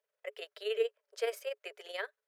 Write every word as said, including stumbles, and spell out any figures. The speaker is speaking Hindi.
के कीड़े जैसे तितलियां